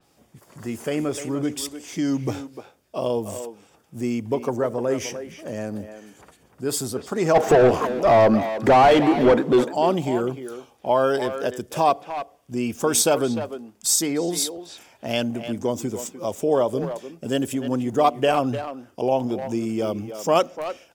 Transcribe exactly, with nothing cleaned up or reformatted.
the famous Rubik's Cube of the book of Revelation. And this is a pretty helpful um, guide. What is on here are at the top the first seven seals, and we've gone through the uh, four of them. And then if you, when you drop down along the, the um, front,